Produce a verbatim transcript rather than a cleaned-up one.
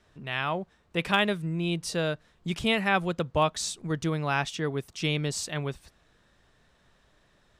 now. They kind of need to... You can't have what the Bucks were doing last year with Jameis and with